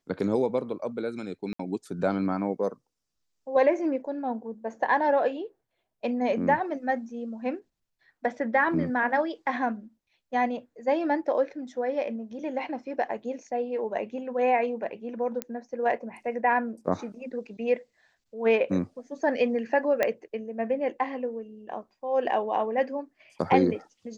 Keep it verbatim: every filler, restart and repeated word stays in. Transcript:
لكن هو برضو الاب لازم يكون موجود في الدعم المعنوي برضو. هو لازم يكون موجود، بس انا رأيي ان مم. الدعم المادي مهم، بس الدعم مم. المعنوي اهم. يعني زي ما انت قلت من شوية ان الجيل اللي احنا فيه بقى جيل سيء، وبقى جيل واعي، وبقى جيل برضو في نفس الوقت محتاج دعم صح. شديد وكبير، مم. وخصوصا ان الفجوة بقت اللي ما بين الاهل والاطفال او اولادهم صحيح قلت، مش